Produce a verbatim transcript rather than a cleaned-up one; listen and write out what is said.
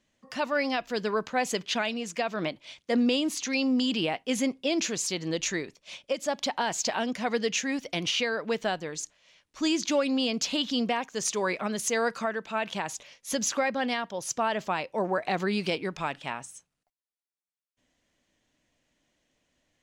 covering up for the repressive Chinese government. The mainstream media isn't interested in the truth. It's up to us to uncover the truth and share it with others. Please join me in taking back the story on the Sarah Carter Podcast. Subscribe on Apple, Spotify, or wherever you get your podcasts.